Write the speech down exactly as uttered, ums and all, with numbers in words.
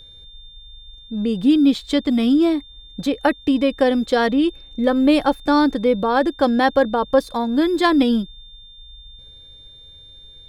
मिगी निश्चत नेईं ऐ जे हट्टी दे कर्मचारी लम्मे हफ्तांत दे बाद कम्मै पर बापस औङन जां नेईं।